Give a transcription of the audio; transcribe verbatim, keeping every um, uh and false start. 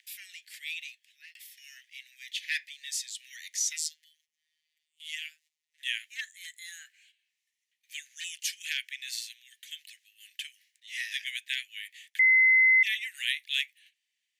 Definitely create a platform in which happiness is more accessible. Yeah, yeah, or, or, or the road to happiness is a more comfortable one too. Yeah. Think of it that way. Yeah, you're right. Like,